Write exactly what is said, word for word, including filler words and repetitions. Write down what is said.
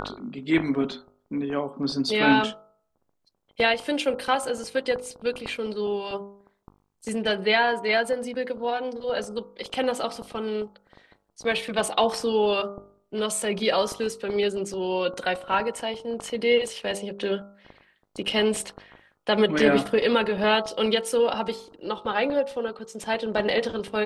gegeben wird. Finde ich auch ein bisschen strange. Ja, ja, ich finde schon krass, also es wird jetzt wirklich schon so, sie sind da sehr, sehr sensibel geworden. So. Also so, ich kenne das auch so von, zum Beispiel, was auch so Nostalgie auslöst bei mir, sind so drei Fragezeichen-C Ds. Ich weiß nicht, ob du die kennst. Damit, Oh die habe ich ja. früher immer gehört. Und jetzt so habe ich noch mal reingehört vor einer kurzen Zeit und bei den älteren Folgen